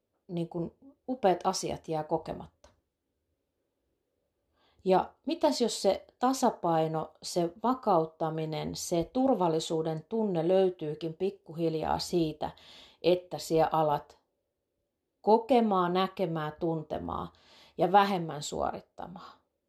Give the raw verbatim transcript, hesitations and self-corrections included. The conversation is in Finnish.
niin kuin upeat asiat jää kokematta. Ja mitäs jos se tasapaino, se vakauttaminen, se turvallisuuden tunne löytyykin pikkuhiljaa siitä, että sinä alat kokemaan, näkemään, tuntemaan ja vähemmän suorittamaan.